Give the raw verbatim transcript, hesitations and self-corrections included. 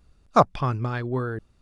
Upon my word,